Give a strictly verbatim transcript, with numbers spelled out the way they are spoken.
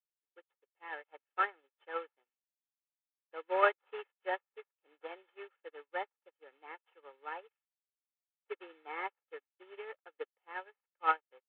which the parrot had finally chosen. The Lord Chief Justice condemns you for the rest of your natural life to be master beater of the palace carpet